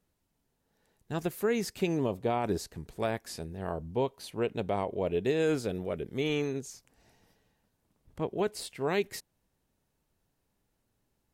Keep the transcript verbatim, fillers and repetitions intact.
Now, the phrase kingdom of God is complex, and there are books written about what it is and what it means. But what strikes